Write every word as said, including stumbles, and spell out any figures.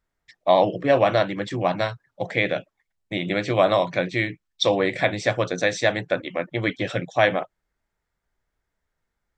哦，我不要玩了，你们去玩啦，OK 的，你你们去玩哦，可能去周围看一下，或者在下面等你们，因为也很快嘛。